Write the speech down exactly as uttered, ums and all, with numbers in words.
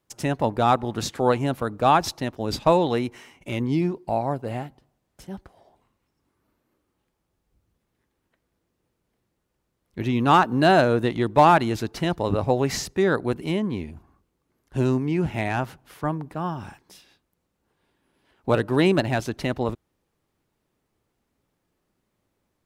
temple, God will destroy him, for God's temple is holy, and you are that temple. Or do you not know that your body is a temple of the Holy Spirit within you, whom you have from God? What agreement has the temple of